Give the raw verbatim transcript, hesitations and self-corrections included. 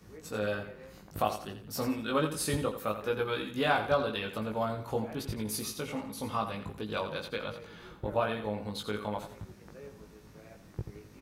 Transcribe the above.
fast vid. Som, det var lite synd dock för att det, det var, jag ägde aldrig det, utan det var en kompis till min syster som, som hade en kopia av det spelet. Och varje gång hon skulle komma